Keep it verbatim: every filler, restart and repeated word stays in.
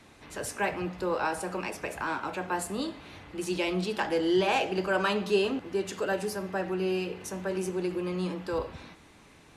Subscribe untuk uh, Celcom Xpex uh, Ultrapass ni. Lizzie janji tak ada lag bila korang main game. Dia cukup laju sampai boleh sampai Lizzie boleh guna ni untuk